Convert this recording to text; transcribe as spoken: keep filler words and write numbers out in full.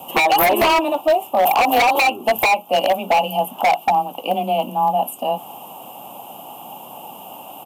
That's the time and a place for it. I mean, I like the fact that everybody has a platform with the internet and all that stuff.